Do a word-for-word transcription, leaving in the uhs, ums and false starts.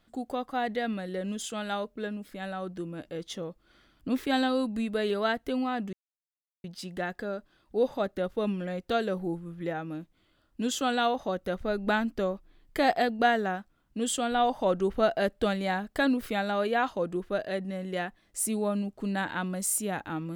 Suku kɔkɔ aɖe me le nusrɔ̃lawo kple nufialawo dome etsɔ. Nufialawo bui be yewoate ŋu aɖu dzi gake woxɔ teƒe mlɔetɔ le hoʋiʋlia me. Nusrɔ̃lawo xɔ teƒe gbãtɔ ke egba la, nusrɔ̃lawo xɔ ɖoƒe etɔ̃lia ke nufialawo ya xɔ ɖoƒe enelia si wɔ nuku na ame sia ame.